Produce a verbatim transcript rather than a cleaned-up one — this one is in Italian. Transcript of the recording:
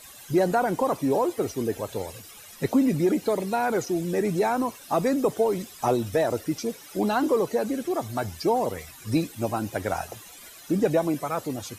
di andare ancora più oltre sull'equatore e quindi di ritornare su un meridiano avendo poi al vertice un angolo che è addirittura maggiore di novanta gradi. Quindi abbiamo imparato una seconda